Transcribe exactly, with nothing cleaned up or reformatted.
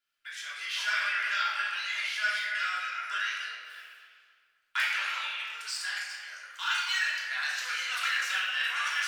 So he shut your down, and when he shut your down, but even, I don't know, you put the stacks together. I did it! Yeah, that's what you know, I did it.